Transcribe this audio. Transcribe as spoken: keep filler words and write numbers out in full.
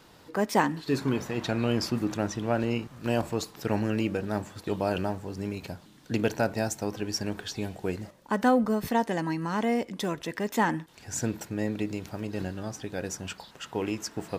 Cățean. Știți cum este aici, noi în sudul Transilvaniei, noi am fost români liberi, n-am fost iobari, n-am fost nimica. Libertatea asta o trebuie să ne o câștigăm cu ele. Adaugă fratele mai mare, George Cățean. Sunt membri din familiile noastre care sunt școliți cu